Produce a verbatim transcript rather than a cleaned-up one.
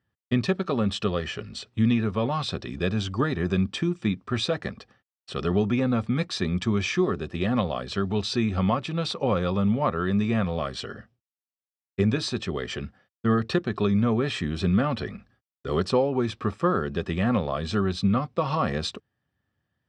In typical installations, you need a velocity that is greater than two feet per second, so there will be enough mixing to assure that the analyzer will see homogeneous oil and water in the analyzer. In this situation, there are typically no issues in mounting, though it's always preferred that the analyzer is not the highest